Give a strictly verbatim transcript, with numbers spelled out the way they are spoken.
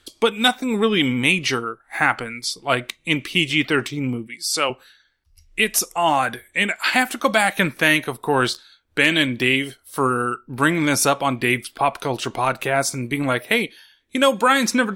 but nothing really major happens, like in P G thirteen movies. So it's odd. And I have to go back and thank, of course, Ben and Dave for bringing this up on Dave's Pop Culture Podcast and being like, hey, you know, Brian's never